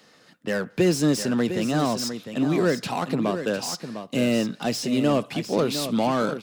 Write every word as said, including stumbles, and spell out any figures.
their business their and everything business else. And, everything and else. we were talking, and we about, were this, talking about this. And I said, and you know, if people, said, are, you know, smart, people are